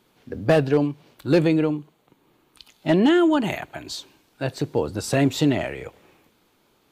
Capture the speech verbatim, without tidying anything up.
the bedroom, living room. And now what happens? Let's suppose the same scenario.